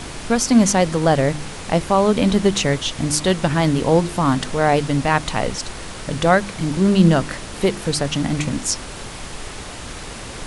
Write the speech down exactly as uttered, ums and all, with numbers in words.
Thrusting aside the letter, I followed into the church and stood behind the old font where I had been baptized, a dark and gloomy nook fit for such an entrance.